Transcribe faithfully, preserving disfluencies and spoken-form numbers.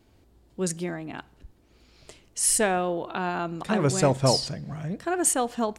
was gearing up. So um, kind of I a went, self-help thing, right? Kind of a self-help